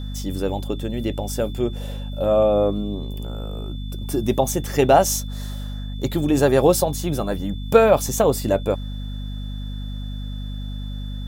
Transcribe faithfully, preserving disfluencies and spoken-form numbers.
si vous avez entretenu des pensées un peu euh, t- des pensées très basses et que vous les avez ressenties, vous en aviez eu peur, c'est ça aussi la peur.